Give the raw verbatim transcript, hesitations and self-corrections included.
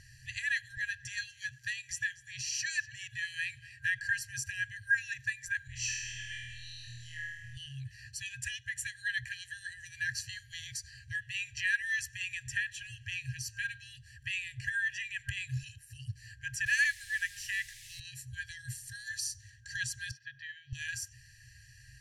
In it, we're going to deal with things that we should be doing at Christmas time, but really things that we should. So the topics that we're going to cover over the next few weeks are being generous, being intentional, being hospitable, being encouraging, and being hopeful. But today we're going to kick off with our first Christmas to-do list.